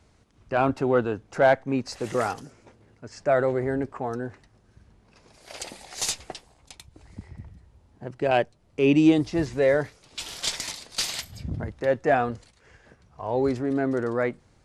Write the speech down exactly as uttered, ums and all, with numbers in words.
down to where the track meets the ground. Let's start over here in the corner. I've got eighty inches there. Write that down. Always remember to write